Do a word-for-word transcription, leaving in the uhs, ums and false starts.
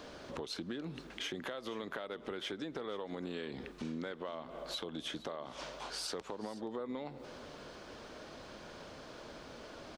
posibil și în cazul în care președintele României ne va solicita să formăm guvernul,